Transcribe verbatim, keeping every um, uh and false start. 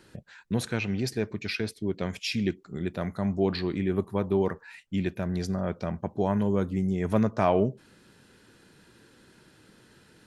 Но, скажем, если я путешествую там в Чили или там Камбоджу, или в Эквадор, или там, не знаю, там Папуа-Новая Гвинея, в Анатау,